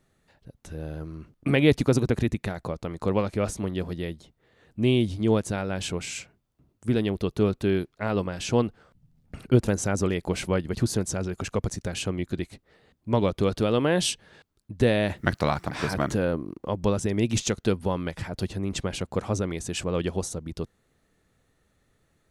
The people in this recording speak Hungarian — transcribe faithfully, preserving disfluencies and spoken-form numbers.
Tehát, um, megértjük azokat a kritikákat, amikor valaki azt mondja, hogy egy négy-nyolc állásos villanyautó töltő állomáson ötven százalékos vagy, vagy huszonöt százalékos kapacitással működik maga a töltőállomás, de megtaláltam közben. Hát abból azért mégiscsak több van, meg hát hogyha nincs más, akkor hazamész és valahogy a hosszabbított